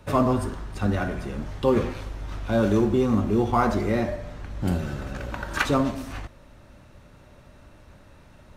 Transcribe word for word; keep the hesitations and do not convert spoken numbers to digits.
方舟子参加这个节目都有，还有刘冰、刘华杰，呃，江。